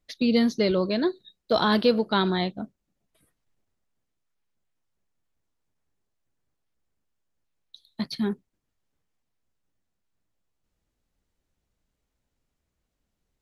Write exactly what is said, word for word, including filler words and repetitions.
Experience ले लोगे ना, तो आगे वो काम आएगा। अच्छा।